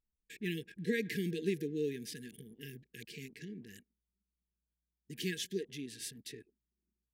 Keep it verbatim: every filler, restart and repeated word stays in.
You know, Greg, come, but leave the Williamson at home. I, I can't come then. You can't split Jesus in two.